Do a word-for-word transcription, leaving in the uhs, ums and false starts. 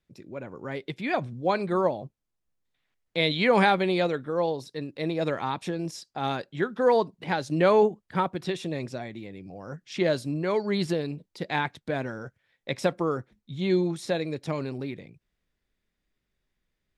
whatever, right? If you have one girl and you don't have any other girls and any other options, uh, your girl has no competition anxiety anymore. She has no reason to act better except for you setting the tone and leading.